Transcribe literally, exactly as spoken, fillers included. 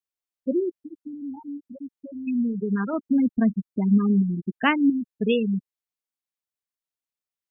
Международная профессиональная музыкальная премия.